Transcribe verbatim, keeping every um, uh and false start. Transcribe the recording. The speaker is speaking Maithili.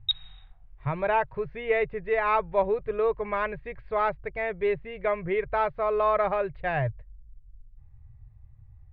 हमरा खुशी अछि जे आब बहुत लोक मानसिक स्वास्थ्यकेँ बेसी गम्भीरतासँ लऽ रहल छथि।